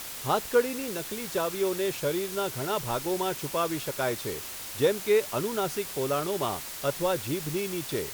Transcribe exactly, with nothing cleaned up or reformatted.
હાથકડીની નકલી ચાવીઓને શરીરના ઘણા ભાગોમાં છુપાવી શકાય છે, જેમ કે અનુનાસિક પોલાણોમાં અથવા જીભની નીચે.